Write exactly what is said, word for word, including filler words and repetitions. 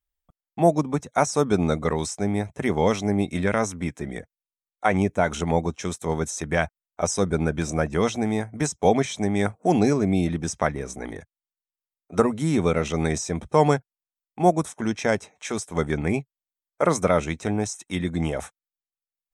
могут быть особенно грустными, тревожными или разбитыми. Они также могут чувствовать себя особенно безнадежными, беспомощными, унылыми или бесполезными. Другие выраженные симптомы могут включать чувство вины, раздражительность или гнев.